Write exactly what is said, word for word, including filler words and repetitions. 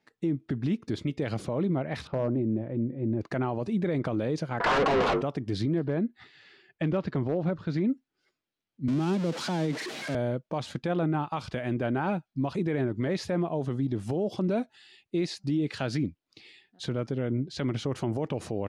in publiek, dus niet tegen folie, maar echt gewoon in, in, in het kanaal wat iedereen kan lezen, ga ik aankondigen dat ik de ziener ben. En dat ik een wolf heb gezien. Maar dat ga ik uh, pas vertellen na achter. En daarna mag iedereen ook meestemmen over wie de volgende is die ik ga zien. Zodat er een, zeg maar, een soort van wortel voor